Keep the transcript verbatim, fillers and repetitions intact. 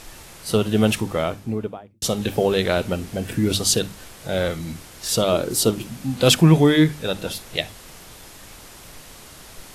så er det det, man skulle gøre. Nu er det bare ikke sådan, det forelægger, at man, man fyrer sig selv. Øhm, så, så der skulle ryge, eller der, ja,